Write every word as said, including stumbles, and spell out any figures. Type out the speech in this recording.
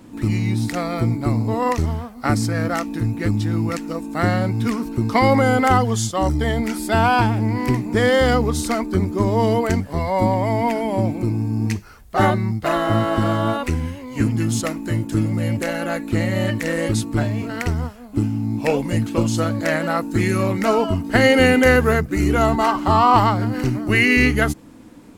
Please turn on. I set out to get you with a fine tooth comb, and I was soft inside. There was something going on. Bam, bam. You do something to me that I can't explain. Hold me closer and I feel no pain in every beat of my heart. We got